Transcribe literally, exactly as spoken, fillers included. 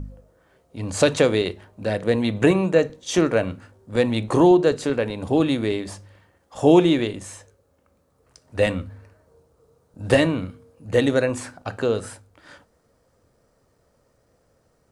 in such a way that when we bring the children, when we grow the children in holy ways, holy ways, then, then deliverance occurs.